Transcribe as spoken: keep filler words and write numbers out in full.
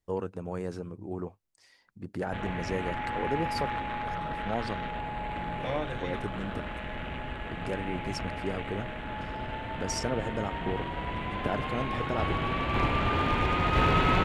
دورة دموية زي ما بيقولوا، بي- بيعدل مزاجك. هو ده بيحصل يعني في معظم اه ده الهوايات حقيقي. ان انت بت- بتجري جسمك فيها وكده. بس انا بحب العب كورة. انت عارف كمان بحب العب ايه؟